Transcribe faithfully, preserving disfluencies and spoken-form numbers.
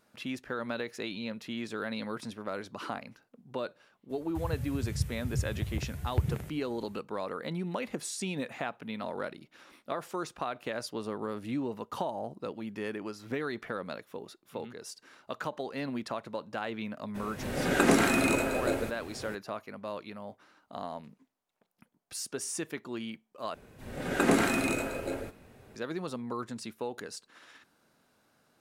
paramedics, A E M Ts, or any emergency providers behind. But what we want to do is expand this education out to be a little bit broader. And you might have seen it happening already. Our first podcast was a review of a call that we did. It was very paramedic fo- focused. Mm-hmm. A couple in, we talked about diving emergency. A couple more after that, we started talking about, you know, um, specifically, uh, because everything was emergency focused.